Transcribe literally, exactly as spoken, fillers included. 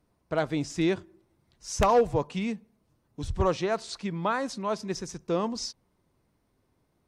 para vencer, salvo aqui os projetos que mais nós necessitamos,